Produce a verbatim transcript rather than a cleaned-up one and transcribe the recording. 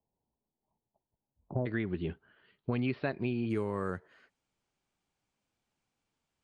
I agree with you. When you sent me your